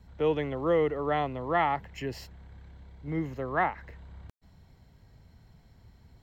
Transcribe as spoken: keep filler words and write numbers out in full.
building the road around the rock, just move the rock.